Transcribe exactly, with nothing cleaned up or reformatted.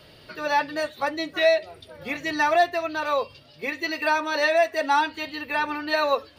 వెంటనే స్పందించి గిరిజనులు ఎవరైతే ఉన్నారో గిరిజన గ్రామాలు ఏవైతే నాన్ గిరిజన గ్రామాలు ఉన్నాయో